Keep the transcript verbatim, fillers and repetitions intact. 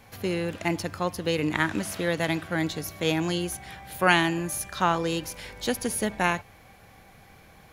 food and to cultivate an atmosphere that encourages families, friends, colleagues, just to sit back